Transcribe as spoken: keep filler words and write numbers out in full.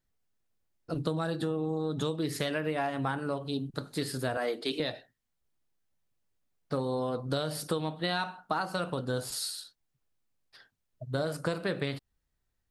तुम्हारी जो जो भी सैलरी आए, मान लो कि पच्चीस हजार आए, ठीक है। तो दस तुम अपने आप पास रखो, दस दस घर पे भेज।